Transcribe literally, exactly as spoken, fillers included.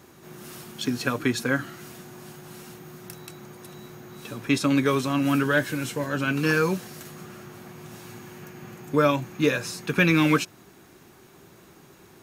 See the tailpiece there? Tailpiece only goes on one direction as far as I know. Well, yes, depending on which